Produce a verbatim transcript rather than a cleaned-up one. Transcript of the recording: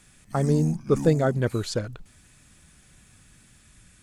I mean, the thing I've never said.